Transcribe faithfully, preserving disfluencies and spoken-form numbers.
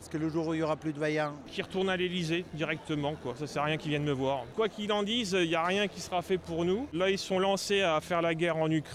Parce que le jour où il n'y aura plus de vaillants... Qui retournent à l'Elysée directement, quoi. Ça sert à rien qu'ils viennent me voir. Quoi qu'il en dise, il n'y a rien qui sera fait pour nous. Là, ils sont lancés à faire la guerre en Ukraine.